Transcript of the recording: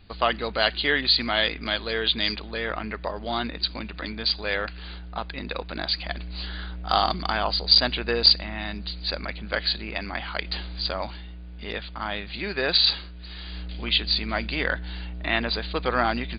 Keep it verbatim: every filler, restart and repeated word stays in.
If I go back here, you see my, my layer is named layer underbar one. It's going to bring this layer up into OpenSCAD. Um, I also center this and set my convexity and my height. So if I view this, we should see my gear. And as I flip it around, you can